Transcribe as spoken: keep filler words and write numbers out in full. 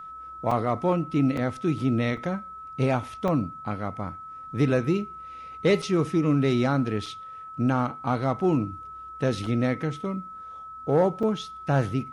Ο αγαπών την εαυτού γυναίκα εαυτόν αγαπά. Δηλαδή έτσι οφείλουν, λέει, οι άντρες να αγαπούν τας γυναίκας των όπως τα δικά